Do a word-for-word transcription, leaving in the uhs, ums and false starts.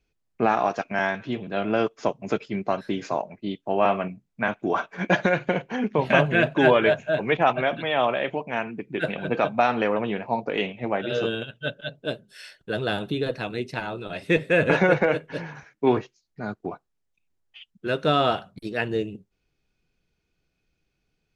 ลาออกจากงานพี่ผมจะเลิกส่งสคริปต์ตอนตีสองพี่เพราะว่ามันน่ากลัวผมฟังผมยังกลัวเลยผมไม่ทำแล้วไม่เอาแล้วไอ้พวกงานดึกๆเนี่ยผมจะกลับบ้านเร็วแล้วมาอยู่ในห้องตัวเองให้ไวเอที่สุด อหลังๆพี่ก็ทำให้เช้าหน่อย อุ้ยน่ากลัวแล้วก็อีกอันหนึ่ง